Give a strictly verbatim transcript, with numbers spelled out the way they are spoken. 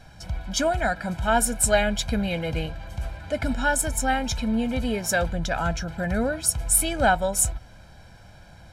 Join our Composites Lounge community. The Composites Lounge community is open to entrepreneurs, C-levels,